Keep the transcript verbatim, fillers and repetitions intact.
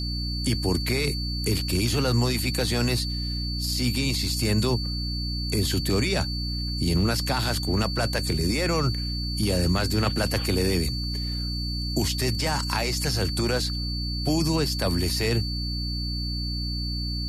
¿Y por qué el que hizo las modificaciones sigue insistiendo en su teoría y en unas cajas con una plata que le dieron y además de una plata que le deben? Usted ya a estas alturas pudo establecer